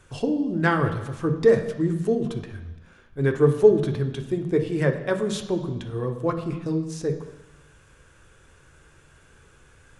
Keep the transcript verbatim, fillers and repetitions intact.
The whole narrative of her death revolted him, and it revolted him to think that he had ever spoken to her of what he held sacred.